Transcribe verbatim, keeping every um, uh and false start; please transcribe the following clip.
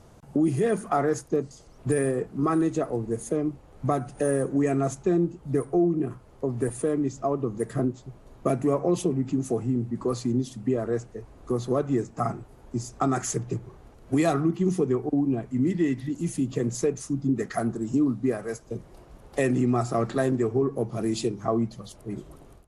We have arrested the manager of the firm, but uh, we understand the owner of the firm is out of the country. But we are also looking for him because he needs to be arrested, because what he has done is unacceptable. We are looking for the owner immediately. If he can set foot in the country, he will be arrested, and he must outline the whole operation, how it was going on.